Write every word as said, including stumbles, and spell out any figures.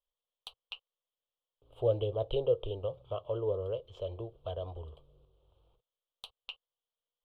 Fuonde matindo tindo ma oluorore e sanduk marambulu.